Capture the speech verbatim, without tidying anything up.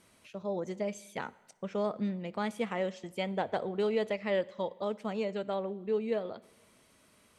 时候我就在想，我说嗯没关系，还有时间的，到五六月再开始投，然后转眼就到了五六月了。